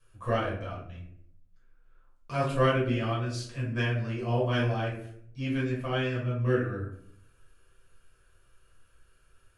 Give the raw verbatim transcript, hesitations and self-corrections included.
cry about me. I'll try to be honest and manly all my life, even if I am a murderer.